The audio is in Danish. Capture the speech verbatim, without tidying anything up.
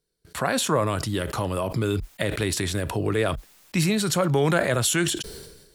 price runner, de er kommet op med, at PlayStation er populær. De seneste tolv måneder er der søgt